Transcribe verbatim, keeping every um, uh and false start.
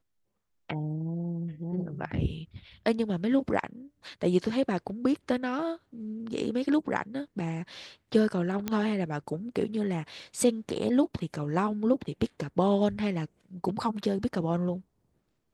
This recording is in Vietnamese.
À, ra là Ừ. vậy. Ê, nhưng mà mấy lúc rảnh, tại vì tôi thấy bà cũng biết tới nó, ừm, vậy mấy cái lúc rảnh á, bà chơi cầu lông thôi hay là bà cũng kiểu như là xen kẽ lúc thì cầu lông, lúc thì pickleball hay là cũng không chơi pickleball luôn?